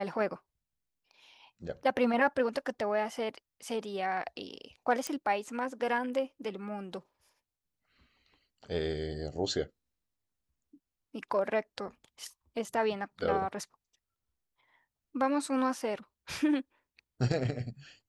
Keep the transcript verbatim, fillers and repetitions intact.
el juego. Ya. La primera pregunta que te voy a hacer sería, eh, ¿cuál es el país más grande del mundo? Eh, Rusia, Y correcto, es- está bien la, de la verdad. respuesta. Vamos uno a cero.